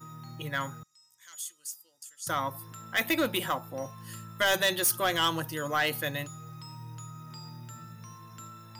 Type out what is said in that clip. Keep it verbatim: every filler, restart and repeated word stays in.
you know, how she was fooled herself. I think it would be helpful, rather than just going on with your life and, and